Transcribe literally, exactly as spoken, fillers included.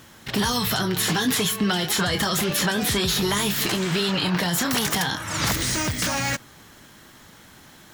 Lauf am zwanzigsten Mai zweitausendzwanzig live in Wien im Gasometer.